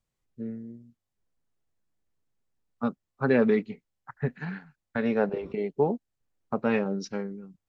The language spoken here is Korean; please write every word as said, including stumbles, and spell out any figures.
음, 아, 다리가 네 개. 다리가 네 개고, 바다의 안살면.